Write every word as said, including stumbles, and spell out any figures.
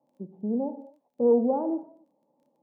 Sicile è uguale